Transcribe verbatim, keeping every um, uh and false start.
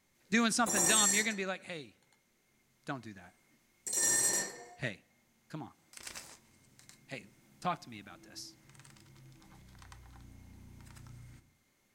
doing something dumb, you're going to be like, hey, don't do that. Hey, come on. Hey, talk to me about this.